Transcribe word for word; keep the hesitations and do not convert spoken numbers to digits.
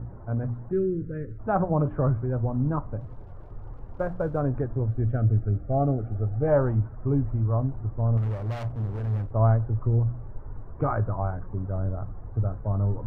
and they're still, they still haven't won a trophy, they've won nothing. Best they've done is get to obviously a Champions League final, which was a very fluky run to the final. They got a last minute win against Ajax, of course. Gutted that Ajax didn't go that, to that final.